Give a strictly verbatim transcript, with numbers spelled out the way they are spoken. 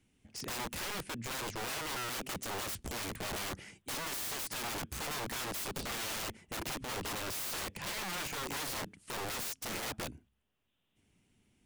And counterfeit drugs rarely make it to this point where they're in the system with a pretty good supply and people are getting sick. How unusual is it for this to happen?